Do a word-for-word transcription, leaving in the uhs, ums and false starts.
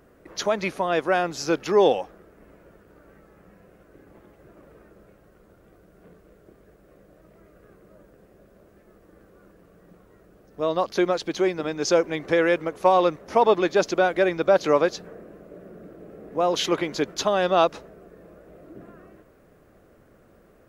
twenty-five rounds as a draw. Well, not too much between them in this opening period. McFarlane probably just about getting the better of it. Welsh looking to tie him up.